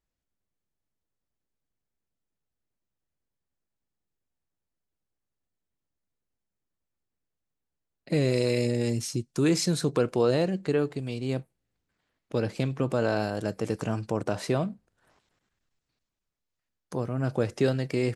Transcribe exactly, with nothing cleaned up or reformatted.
Eh, si tuviese un superpoder, creo que me iría, por ejemplo, para la teletransportación, por una cuestión de que es